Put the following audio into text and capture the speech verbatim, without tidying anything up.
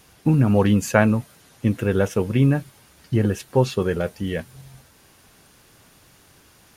Un amor insano entre la sobrina y el esposo de la tía.